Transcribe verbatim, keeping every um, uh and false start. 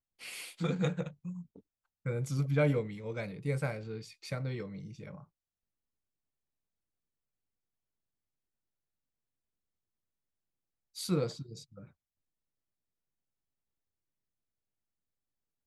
可能只是比较有名，我感觉电赛还是相对有名一些嘛。是的，是的，是的。